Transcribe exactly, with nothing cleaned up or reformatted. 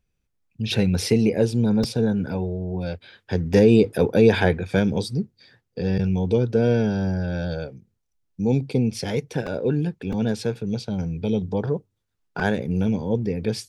مش هيمثل لي أزمة مثلا، أو هتضايق أو أي حاجة. فاهم قصدي؟ آه، الموضوع ده ممكن ساعتها أقول لك لو أنا أسافر مثلا بلد بره على إن أنا أقضي أجازتي